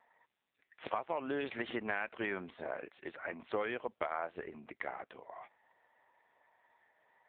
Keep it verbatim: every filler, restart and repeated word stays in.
Das wasserlösliche Natriumsalz ist ein Säurebaseindikator.